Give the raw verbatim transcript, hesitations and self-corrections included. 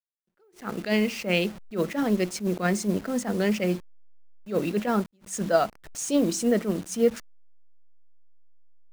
更想跟谁有这样一个亲密关系，你更想跟谁有一个这样彼此的心与心的这种接触。